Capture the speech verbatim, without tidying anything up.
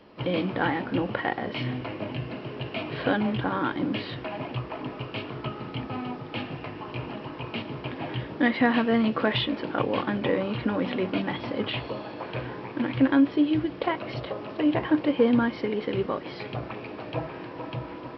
in diagonal pairs. Fun times. And if you have any questions about what I'm doing, you can always leave a message, and I can answer you with text, so you don't have to hear my silly silly voice.